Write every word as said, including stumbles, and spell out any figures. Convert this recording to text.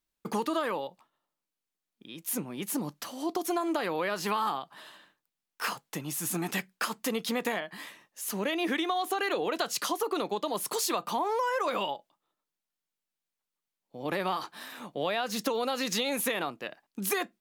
ことだよ。いつもいつも唐突なんだよ親父は。勝手に進めて勝手に決めて、それに振り回される俺たち家族のことも少しは考えろよ。俺は親父と同じ人生なんて絶